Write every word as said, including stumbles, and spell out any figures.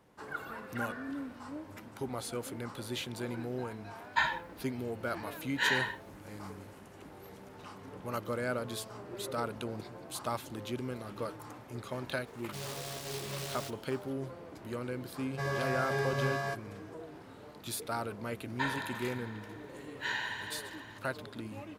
not put myself in them positions anymore and think more about my future. And when I got out, I just started doing stuff legitimate. I got in contact with a couple of people, Beyond Empathy, J R Project, and just started making music again, and it's practically